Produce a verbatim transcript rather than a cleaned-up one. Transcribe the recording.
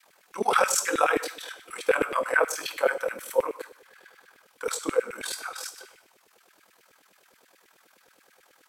Du hast geleitet durch deine Barmherzigkeit dein Volk, das du erlöst hast.